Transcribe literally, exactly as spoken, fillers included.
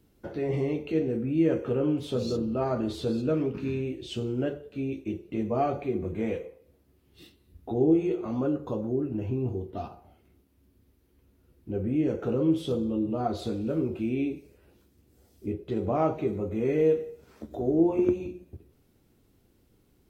कहते हैं कि नबी अकरम सल्लल्लाहु अलैहि वसल्लम की सुन्नत की इत्तिबा के बगैर कोई अमल कबूल नहीं होता। नबी अकरम सल्लल्लाहु अलैहि वसल्लम की इत्तिबा के बगैर कोई